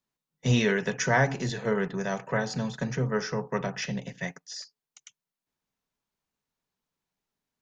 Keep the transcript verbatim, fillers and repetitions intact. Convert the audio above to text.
Here the track is heard without Krasno's controversial production effects.